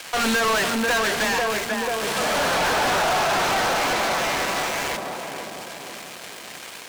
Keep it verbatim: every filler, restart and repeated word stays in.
in the middle and throw it back.